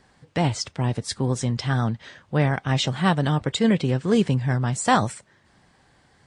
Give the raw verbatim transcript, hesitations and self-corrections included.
best private schools in town, where I shall have an opportunity of leaving her myself.